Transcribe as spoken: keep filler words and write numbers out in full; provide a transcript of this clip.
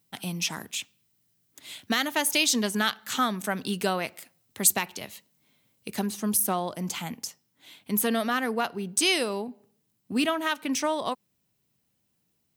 in charge. Manifestation does not come from egoic perspective. It comes from soul intent. And so no matter what we do, we don't have control over